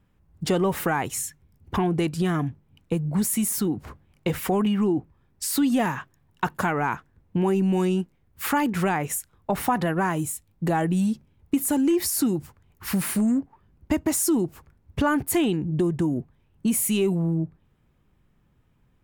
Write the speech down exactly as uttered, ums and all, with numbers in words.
jollof rice, pounded yam, egusi soup, ẹ̀fọ́ rírò, suya, akara, moi moi, fried rice, ofada rice, gari, bitter leaf soup, fufu, pepper soup, plantain dodo, isi ewu.